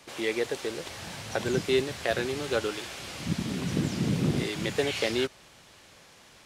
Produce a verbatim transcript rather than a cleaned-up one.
පියගැට පෙළ හදලා තියෙන පැරණිම ගඩොලින්. මේ මෙතන කැණි